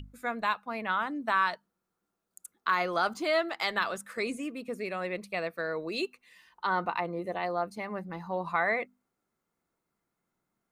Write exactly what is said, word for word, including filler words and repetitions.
from that point on that I loved him, and that was crazy because we'd only been together for a week. Um, but I knew that I loved him with my whole heart.